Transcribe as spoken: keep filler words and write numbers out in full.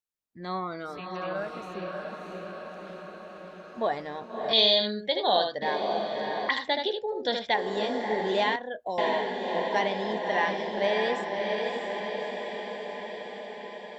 No, no, Sí, la verdad que sí. Bueno, em, tengo otra. ¿Hasta qué punto está bien googlear o buscar en Instagram, en redes?